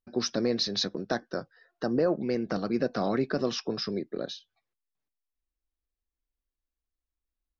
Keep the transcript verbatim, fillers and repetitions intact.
L'acostament sense contacte també augmenta la vida teòrica dels consumibles.